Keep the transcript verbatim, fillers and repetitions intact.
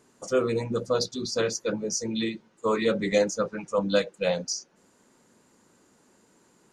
After winning the first two sets convincingly, Coria began suffering from leg cramps.